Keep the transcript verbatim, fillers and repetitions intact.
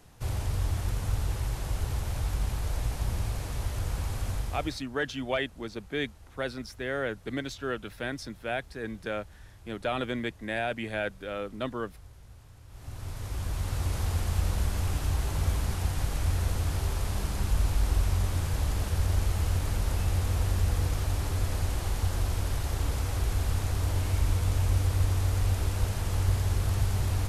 Obviously, Reggie White was a big presence there, uh, the Minister of Defense, in fact, and uh, you know, Donovan McNabb. You had a number of